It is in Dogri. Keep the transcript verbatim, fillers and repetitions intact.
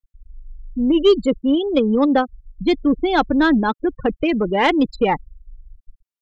मिगी यकीन नेईं होंदा जे तुसें अपना नक्क खट्टे बगैर निच्छेआ ऐ।